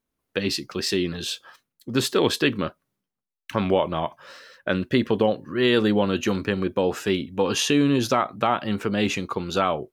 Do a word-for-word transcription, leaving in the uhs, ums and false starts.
basically seen as, there's still a stigma and whatnot, and people don't really want to jump in with both feet. But as soon as that, that information comes out,